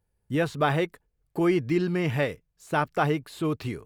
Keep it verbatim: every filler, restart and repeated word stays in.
यसबाहेक कोई दिल में है साप्ताहिक सो थियो।